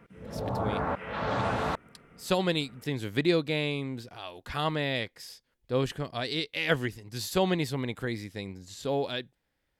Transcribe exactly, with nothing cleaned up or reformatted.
It's between so many things with video games, oh, comics, Dogecoin, uh, it, everything. There's so many, so many crazy things. So uh,